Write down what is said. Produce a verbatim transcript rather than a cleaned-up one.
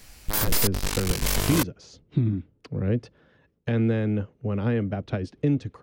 his servant Jesus, hmm. right? And then when I am baptized into